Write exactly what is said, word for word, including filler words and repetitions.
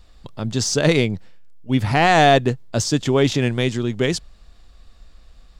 I'm just saying we've had a situation in Major League Baseball